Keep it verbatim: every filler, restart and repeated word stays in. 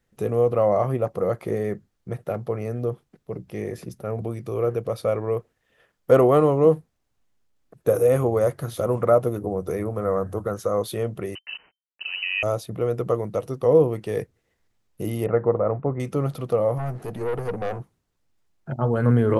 este nuevo trabajo y las pruebas que me están poniendo, porque sí están un poquito duras de pasar, bro. Pero bueno, bro, te dejo, voy a descansar un rato, que como te digo, me levanto cansado siempre y ah, simplemente para contarte todo, porque y recordar un poquito nuestros trabajos anteriores, hermano. Ah, bueno, mi bro.